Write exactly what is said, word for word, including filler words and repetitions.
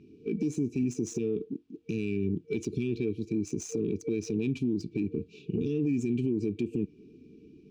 this is a thesis, so um, it's a qualitative thesis, so it's based on interviews with people. And all these interviews have different